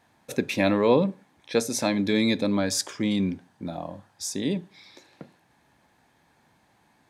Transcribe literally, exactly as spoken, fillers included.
the piano roll, just as I'm doing it on my screen now. See?